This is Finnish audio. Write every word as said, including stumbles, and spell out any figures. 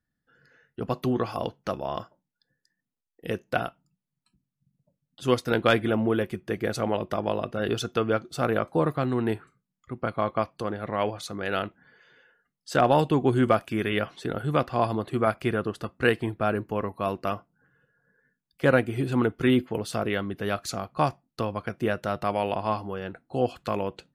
jopa turhauttavaa. Että suosittelen kaikille muillekin tekemään samalla tavalla. Tai jos et ole vielä sarjaa korkannut, niin rupeakaa katsoa ihan rauhassa. Meinaan. Se avautuu kuin hyvä kirja. Siinä on hyvät hahmot, hyvää kirjoitusta Breaking Badin porukalta. Kerrankin semmoinen prequel-sarja, mitä jaksaa katsoa, vaikka tietää tavallaan hahmojen kohtalot.